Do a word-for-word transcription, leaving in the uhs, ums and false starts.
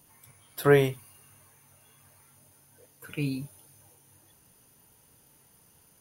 Three. Three.